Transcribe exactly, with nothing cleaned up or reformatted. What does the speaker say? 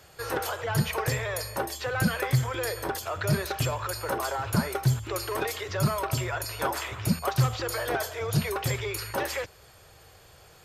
हथियार छोड़े हैं, चलाना नहीं भूले। अगर इस चौखट पर बारात आई तो टोले की जगह उनकी अर्थियां उठेगी और सबसे पहले अर्थी उसकी उठेगी जिसके